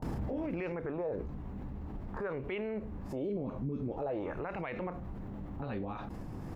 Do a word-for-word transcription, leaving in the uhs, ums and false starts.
โอ้ยเรื่องไม่เป็นเรื่องเครื่องปิ้นสีหมดหมึกหมดอะไรอย่างเงี้ยแล้วทำไมต้องมาอะไรวะ